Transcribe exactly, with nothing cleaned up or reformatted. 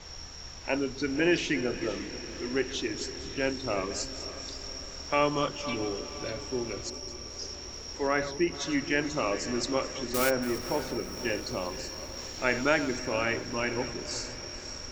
and the diminishing of them, the riches, the Gentiles, how much more their fullness? For I speak to you Gentiles, inasmuch as I am the apostle of the Gentiles, I magnify mine office,